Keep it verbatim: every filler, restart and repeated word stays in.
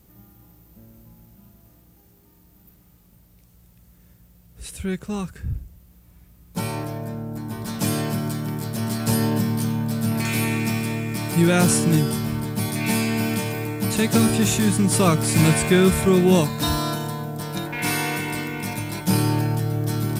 It's three o'clock. You asked me, take off your shoes and socks and let's go for a walk.